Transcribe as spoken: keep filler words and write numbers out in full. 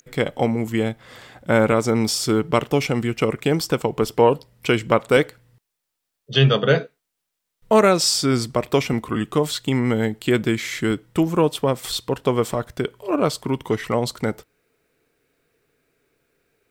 omówię razem z Bartoszem Wieczorkiem z T V P Sport. Cześć Bartek. Dzień dobry. Oraz z Bartoszem Królikowskim, kiedyś Tu Wrocław, Sportowe Fakty oraz Krótko Śląsk kropka net.